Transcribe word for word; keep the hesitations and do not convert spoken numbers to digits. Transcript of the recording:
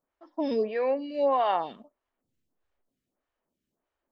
好幽默啊。